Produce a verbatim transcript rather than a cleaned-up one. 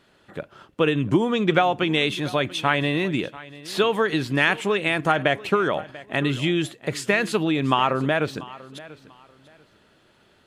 But in booming developing nations like China and India, silver is naturally antibacterial and is used extensively in modern medicine.